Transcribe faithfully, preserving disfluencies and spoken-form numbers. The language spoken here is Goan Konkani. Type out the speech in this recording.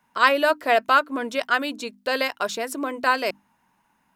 आयलो खेळपाक म्हणजे आमी जिखतले अशेंच म्हणटाले.